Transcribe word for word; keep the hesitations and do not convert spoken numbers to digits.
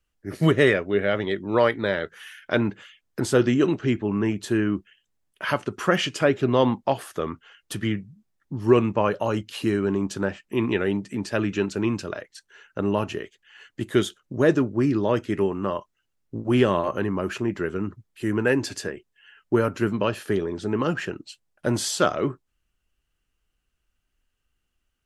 We're here, we're having it right now. And and so the young people need to have the pressure taken on off them to be run by I Q and internet, in, you know, in, intelligence and intellect and logic. Because whether we like it or not, we are an emotionally driven human entity. We are driven by feelings and emotions. And so